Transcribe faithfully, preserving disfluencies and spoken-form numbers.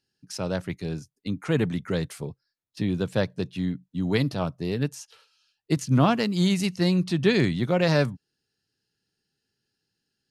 South Africa is incredibly grateful to the fact that you you went out there. And it's it's not an easy thing to do. You got to have